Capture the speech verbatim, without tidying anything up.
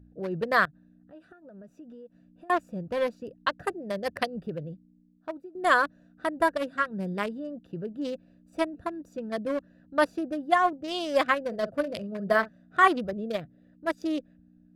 ꯑꯣꯏꯕꯅ ꯑꯩꯍꯥꯛꯅ ꯃꯁꯤꯒꯤ ꯍꯦꯜꯊ ꯁꯦꯟꯇꯔ ꯑꯁꯤ ꯑꯈꯟꯅꯅ ꯈꯟꯈꯤꯕꯅꯤ꯫ ꯍꯧꯖꯤꯛꯅ ꯍꯟꯗꯛ ꯑꯩꯍꯥꯛꯅ ꯂꯥꯌꯦꯡꯈꯤꯕꯒꯤ ꯁꯦꯟꯐꯝꯁꯤꯡ ꯑꯗꯨ ꯃꯁꯤꯗ ꯌꯥꯎꯗꯦ ꯍꯥꯏꯅ ꯅꯈꯣꯏꯅ ꯑꯩꯉꯣꯟꯗ ꯍꯥꯏꯔꯤꯕꯅꯤꯅꯦ? ꯃꯁꯤ